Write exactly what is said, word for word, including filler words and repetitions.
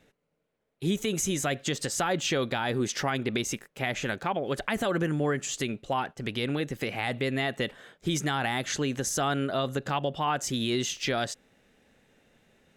he thinks he's like just a sideshow guy who's trying to basically cash in a couple, which I thought would have been a more interesting plot to begin with if it had been that, that he's not actually the son of the Cobblepotts. He is just